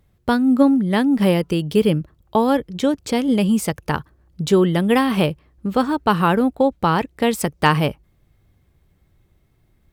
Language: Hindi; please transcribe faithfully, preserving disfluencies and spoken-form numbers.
पंगुम लंघयते गिरिम और जो चल नहीं सकता, जो लंगड़ा है, वह पहाड़ों को पार कर सकता है।